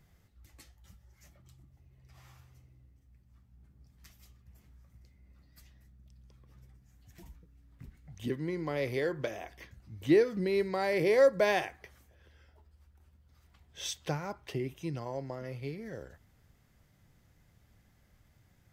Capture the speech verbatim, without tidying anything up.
Give me my hair back. Give me my hair back. Stop taking all my hair.